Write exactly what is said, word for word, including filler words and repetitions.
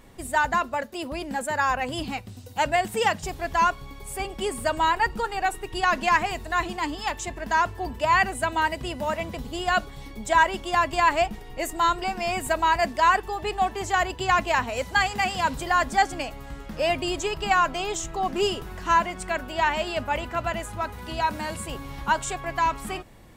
ज्यादा बढ़ती हुई नजर आ रही हैं। एमएलसी अक्षय प्रताप सिंह की जमानत को निरस्त किया गया है। इतना ही नहीं, अक्षय प्रताप को गैर जमानती वारंट भी अब जारी किया गया है। इस मामले में जमानतगार को भी नोटिस जारी किया गया है। इतना ही नहीं, अब जिला जज ने एडीजी के आदेश को भी खारिज कर दिया है। ये बड़ी खबर इस वक्त की एमएलसी अक्षय प्रताप सिंह